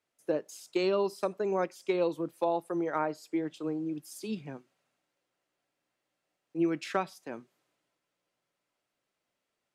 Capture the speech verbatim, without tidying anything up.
that scales, something like scales, would fall from your eyes spiritually, and you would see him. And you would trust him.